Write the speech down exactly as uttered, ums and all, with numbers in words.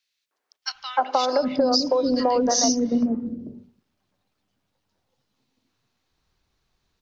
A pound of sugar costs more than eggs.